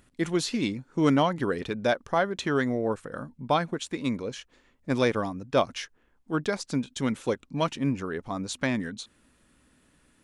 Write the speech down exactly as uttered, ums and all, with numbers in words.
It was he who inaugurated that privateering warfare by which the English, and later on the Dutch, were destined to inflict much injury upon the Spaniards.